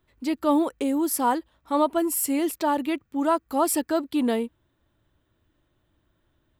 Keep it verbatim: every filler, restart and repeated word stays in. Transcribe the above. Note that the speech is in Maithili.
जे कहूँ एहू साल हम अपन सेल्स टारगेट पूरा कऽ सकब कि नहि।